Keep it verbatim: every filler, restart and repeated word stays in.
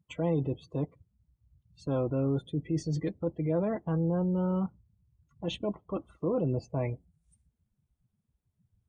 tranny dipstick. So those two pieces get put together, and then uh, I should be able to put fluid in this thing.